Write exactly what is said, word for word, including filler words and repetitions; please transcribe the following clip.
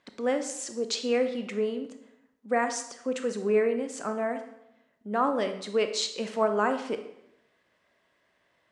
bliss which here he dreamed, rest which was weariness on earth, knowledge which, if for life it